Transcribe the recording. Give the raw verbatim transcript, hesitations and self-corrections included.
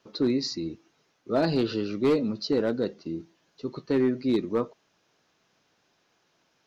abatuye isi bahejejwe mu cyeragati cyo kutabibwirwa